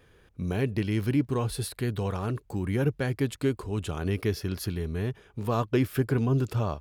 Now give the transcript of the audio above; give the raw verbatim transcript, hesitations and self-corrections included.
میں delivery process کے دوران کورئیر پیکیج کے کھو جانے کے سلسلے میں واقعی فکر مند تھا۔